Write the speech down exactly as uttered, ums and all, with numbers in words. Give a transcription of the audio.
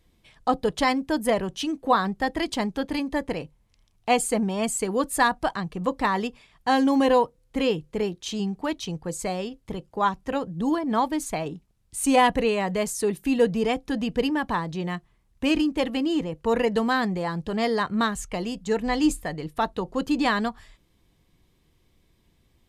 ottocento zero cinquanta trecentotrentatré. Sms WhatsApp, anche vocali, al numero tre tre cinque cinque sei tre quattro due nove sei. Si apre adesso il filo diretto di Prima Pagina. Per intervenire, porre domande a Antonella Mascali, giornalista del Fatto Quotidiano,